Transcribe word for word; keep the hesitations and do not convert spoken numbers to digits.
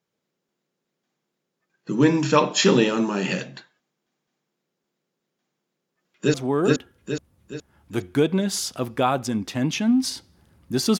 The wind felt chilly on my head. This word, this, this, this, the goodness of God's intentions, this is